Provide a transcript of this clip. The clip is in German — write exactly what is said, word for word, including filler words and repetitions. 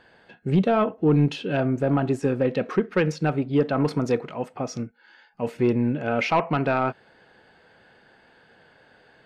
wieder. Und ähm, wenn man diese Welt der Preprints navigiert, dann muss man sehr gut aufpassen, auf wen äh, schaut man da.